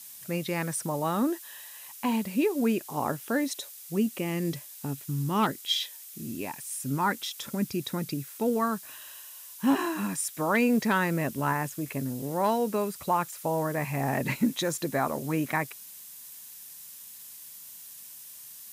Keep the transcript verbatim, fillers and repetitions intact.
Me, Janice Malone, and here we are, first weekend of March. Yes, March twenty twenty-four. Ah, springtime at last. We can roll those clocks forward ahead in just about a week. I